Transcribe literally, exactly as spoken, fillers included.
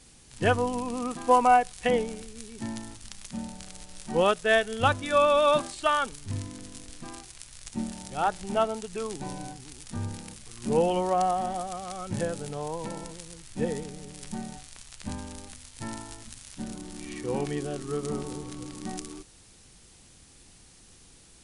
devil for my pay. But that lucky old son got nothing to do but roll around heaven all day. Show me that river